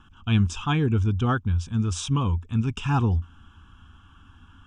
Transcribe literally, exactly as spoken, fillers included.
I am tired of the darkness and the smoke and the cattle.